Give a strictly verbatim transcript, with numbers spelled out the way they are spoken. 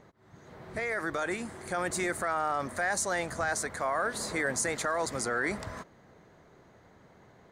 Hey everybody, coming to you from Fastlane Classic Cars here in Saint Charles, Missouri.